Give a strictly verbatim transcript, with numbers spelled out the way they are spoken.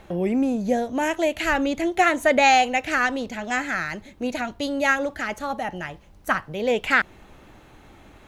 โอ้ยมีเยอะมากเลยค่ะมีทั้งการแสดงนะคะมีทั้งอาหารมีทั้งปิ้งย่างลูกค้าชอบแบบไหนจัดได้เลยค่ะ